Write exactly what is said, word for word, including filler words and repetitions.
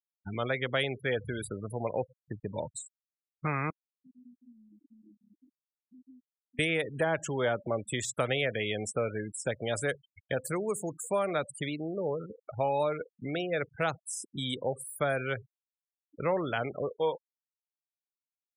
Man lägger bara in tre tusen så får man åttio tillbaks. Mm. Det, där tror jag att man tystar ner det i en större utsträckning. Alltså, jag tror fortfarande att kvinnor har mer plats i offerrollen. Och, och